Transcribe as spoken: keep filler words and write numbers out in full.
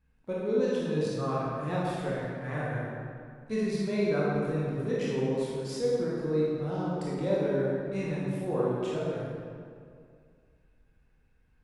But religion is not an abstract matter. It is made up of individuals reciprocally bound together in and for each other.